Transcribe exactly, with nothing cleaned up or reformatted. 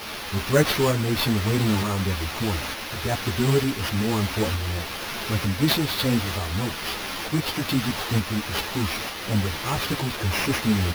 With threats to our nation waiting around every corner, adaptability is more important than ever. When conditions change without notice, quick strategic thinking is crucial, and with obstacles consistently